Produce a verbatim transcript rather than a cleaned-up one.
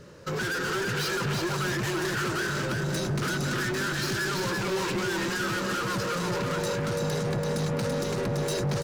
Перекрыть все входы и выходы. Предпринять все возможные меры предосторожности.